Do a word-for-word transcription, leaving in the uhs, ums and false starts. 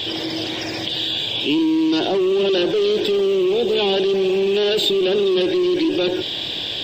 إن أول بيت وضع للناس للذي ببكة